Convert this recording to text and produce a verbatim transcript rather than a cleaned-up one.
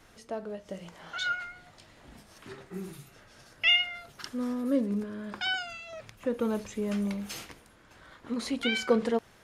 Tak veterináři. No, my víme, že je to nepříjemný. Musí tě zkontrolovat.